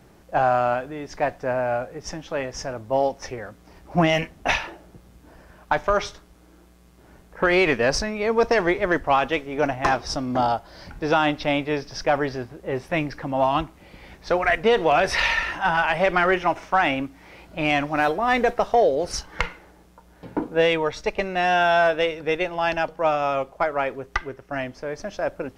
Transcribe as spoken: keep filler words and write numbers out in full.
uh, it's got uh, essentially a set of bolts here. When I first created this, and with every every project you're going to have some uh, design changes, discoveries as, as things come along. So what I did was uh, I had my original frame, and when I lined up the holes, they were sticking. Uh, they they didn't line up uh, quite right with with the frame. So essentially, I put a